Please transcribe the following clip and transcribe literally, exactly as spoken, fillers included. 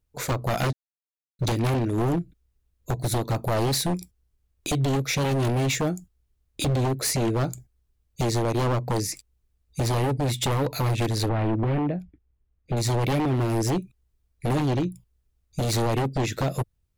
Okufa kwa Jalaludin, okuzuka kwa Yesu, Eid y'okushara enyamaishwa, Eid y'okusiiba, eizooba ry'abakozi, eizooba ry'okwizukiraho abajulizi ba Uganda, eizooba ry'amamanzi, Nohiri, eizooba ry'okwijuka